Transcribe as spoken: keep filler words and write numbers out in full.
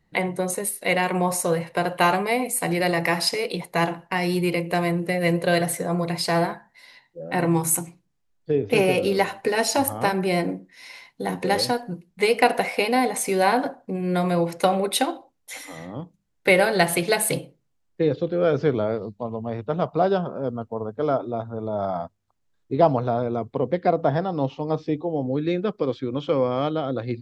Entonces era hermoso despertarme, salir a la calle y estar ahí directamente dentro de la ciudad amurallada. Ya. Hermoso. Sí, sí, sí, Eh, y las lo- playas Ajá, también. La ok, playa de Cartagena, de la ciudad, no me gustó mucho, ajá. pero en las islas sí. Sí, eso te iba a decir, la- cuando me dijiste las playas, eh, me acordé que la- las de la, digamos, las de la propia Cartagena no son así como muy lindas, pero si uno se va a, la- a las islas